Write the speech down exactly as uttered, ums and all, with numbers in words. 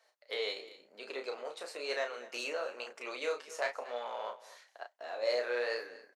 Eh, yo creo que muchos se hubieran hundido, me incluyo, quizás como a- haber